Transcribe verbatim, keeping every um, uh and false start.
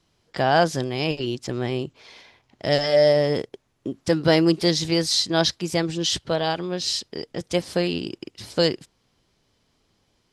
casa, né? E também, eh, também muitas vezes nós quisemos nos separar, mas eh, até foi, foi,